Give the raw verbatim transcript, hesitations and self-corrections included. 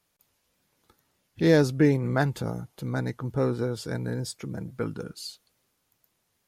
He has been mentor to many composers and instrument builders.